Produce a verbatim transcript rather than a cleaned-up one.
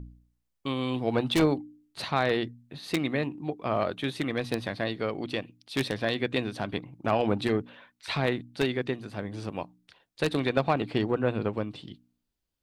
嗯，我们就猜心里面目呃，就是心里面先想象一个物件，就想象一个电子产品，然后我们就猜这一个电子产品是什么。在中间的话，你可以问任何的问题，